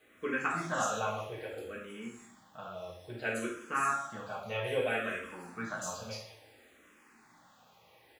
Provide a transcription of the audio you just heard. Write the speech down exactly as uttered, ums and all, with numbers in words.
คุณนะครับที่ตลอดเวลามาคุยกับผมวันนี้คุณชันวุฒิทราบเกี่ยวกับแนวนโยบายใหม่ของบริษัทเราใช่ไหม